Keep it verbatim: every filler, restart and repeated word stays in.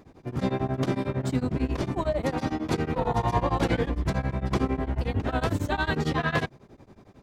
to be well, in the sunshine.